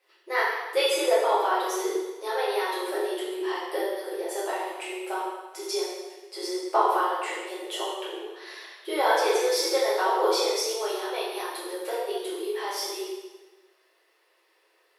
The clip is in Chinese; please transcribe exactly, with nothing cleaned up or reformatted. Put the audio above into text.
那这一次的爆发就是亚美尼亚族分离主义派跟那个亚塞拜然军方之间就是爆发了全面的冲突。据了解，这个事件的导火线是因为亚美尼亚族的分离主义派势力